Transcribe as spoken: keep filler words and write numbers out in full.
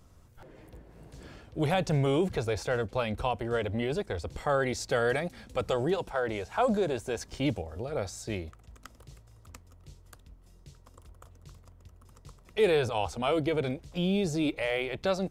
We had to move because they started playing copyrighted music. There's a party starting, but the real party is how good is this keyboard? Let us see. It is awesome. I would give it an easy A. It doesn't